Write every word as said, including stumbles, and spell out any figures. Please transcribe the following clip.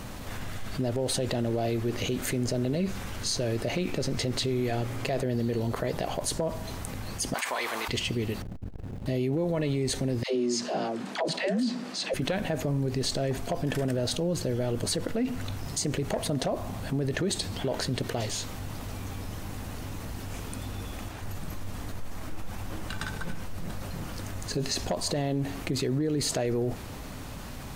And they've also done away with the heat fins underneath, so the heat doesn't tend to uh, gather in the middle and create that hot spot. It's much more evenly distributed. Now you will want to use one of these um, hot stands, so if you don't have one with your stove, pop into one of our stores, they're available separately. It simply pops on top and with a twist locks into place. So this pot stand gives you a really stable